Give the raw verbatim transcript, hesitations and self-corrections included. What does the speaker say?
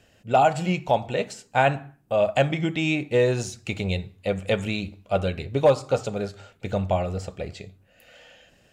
largely complex, and uh, ambiguity is kicking in ev every other day because customer has become part of the supply chain.